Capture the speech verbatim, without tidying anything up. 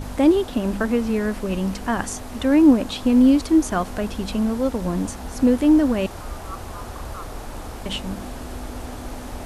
Then he came for his year of waiting to us, during which he amused himself by teaching the little ones, smoothing the way.